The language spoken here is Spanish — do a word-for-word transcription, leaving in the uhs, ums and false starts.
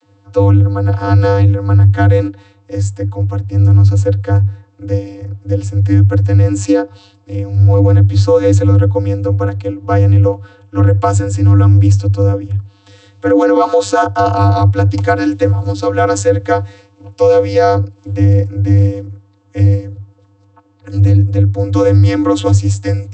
La hermana Ana y la hermana Karen este, compartiéndonos acerca de, del sentido de pertenencia. Eh, un muy buen episodio y se los recomiendo para que vayan y lo, lo repasen si no lo han visto todavía. Pero bueno, vamos a, a, a platicar del tema. Vamos a hablar acerca todavía de, de, eh, del, del punto de miembros o asistentes.